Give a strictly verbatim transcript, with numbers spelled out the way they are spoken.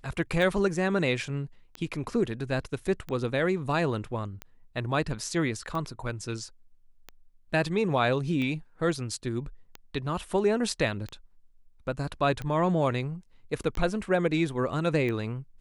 After careful examination, he concluded that the fit was a very violent one, and might have serious consequences. That meanwhile he, Herzenstube, did not fully understand it, but that by tomorrow morning, if the present remedies were unavailing,